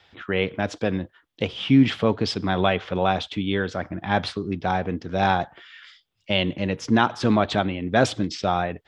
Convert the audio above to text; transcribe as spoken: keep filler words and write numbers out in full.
create. And that's been a huge focus of my life for the last two years. I can absolutely dive into that. And, and it's not so much on the investment side,